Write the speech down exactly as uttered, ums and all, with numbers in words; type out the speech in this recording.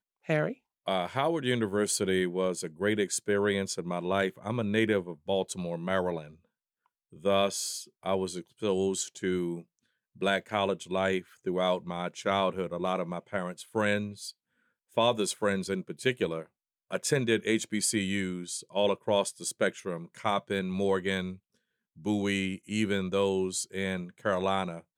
Harry? Uh, Howard University was a great experience in my life. I'm a native of Baltimore, Maryland. Thus, I was exposed to Black college life throughout my childhood. A lot of my parents' friends, father's friends in particular, attended H B C Us all across the spectrum, Coppin, Morgan, Bowie, even those in Carolina.